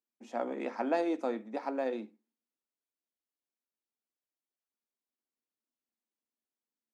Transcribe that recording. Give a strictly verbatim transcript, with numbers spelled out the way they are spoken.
مش عارف ايه حلها ايه، طيب دي حلها ايه؟